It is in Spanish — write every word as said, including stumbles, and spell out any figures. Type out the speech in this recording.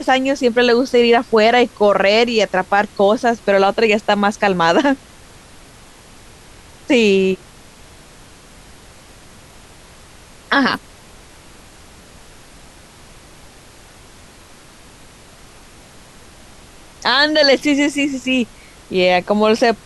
años siempre le gusta ir afuera y correr y atrapar cosas, pero la otra ya está más calmada. Sí. Ajá. Ándale, sí, sí, sí, sí, sí. Yeah, como se